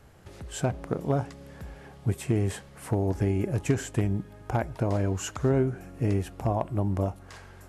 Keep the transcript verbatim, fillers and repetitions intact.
separately, which is for the adjusting pack dial screw, is part number